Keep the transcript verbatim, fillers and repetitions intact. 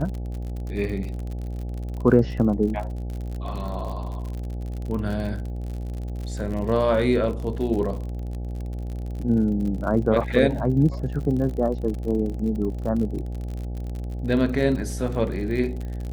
ايه هي؟ كوريا الشمالية. آه هنا سنراعي الخطورة. امم عايز اروح مكان عايز نفسي اشوف الناس دي عايشة ازاي يا زميلي وبتعمل ايه. ده مكان السفر إليه